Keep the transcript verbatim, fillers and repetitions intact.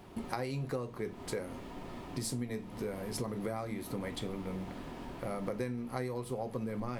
I inculcate uh, disseminate uh, Islamic values to my children, uh, but then I also open their mind.